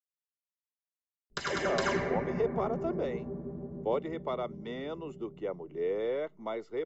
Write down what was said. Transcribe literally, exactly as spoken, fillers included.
Não, o homem repara também. Pode reparar menos do que a mulher, mas repara.